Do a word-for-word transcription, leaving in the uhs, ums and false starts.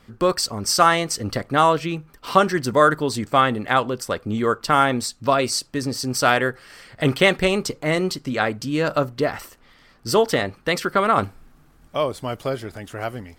books on science and technology, hundreds of articles you'd find in outlets like New York Times, Vice, Business Insider, and campaigned to end the idea of death. Zoltan, thanks for coming on. Oh, it's my pleasure. Thanks for having me.